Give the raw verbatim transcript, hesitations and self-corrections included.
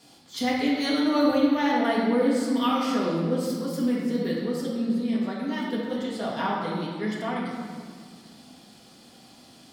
Check in Illinois where you at. Like, where's some art shows? What's what's some exhibits? What's some museums? Like, you have to put yourself out there. You- You're starting.